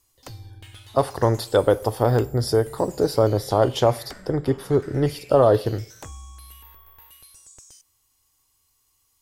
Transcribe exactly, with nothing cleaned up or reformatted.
Aufgrund der Wetterverhältnisse konnte seine Seilschaft den Gipfel nicht erreichen.